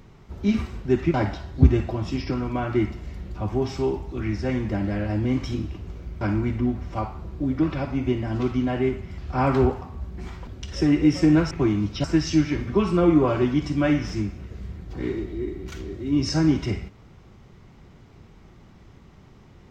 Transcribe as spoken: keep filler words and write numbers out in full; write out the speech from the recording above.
If the people with a constitutional mandate have also resigned and are lamenting, and we do, we don't have even an ordinary arrow. So it's enough for in institution, because now you are legitimizing uh, insanity.